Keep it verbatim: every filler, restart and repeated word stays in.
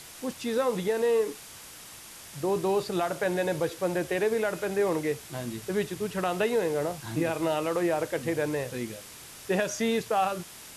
कुछ चीज़ां हुंदियां ने दो दोस्त लड़ पैंदे ने बचपन दे, तेरे भी लड़ पैंदे होणगे ते विच तू छड़ांदा ही होएगा ना यार ना लड़ो यार इकट्ठे रहने सही गल ते अस्सी साल